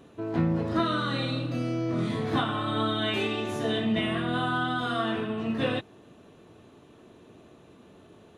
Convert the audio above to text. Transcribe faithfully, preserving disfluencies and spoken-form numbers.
Hai, hai,